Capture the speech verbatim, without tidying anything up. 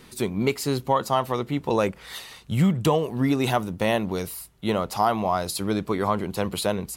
doing mixes part-time for other people. Like, you don't really have the bandwidth, you know, time-wise, to really put your one hundred ten percent into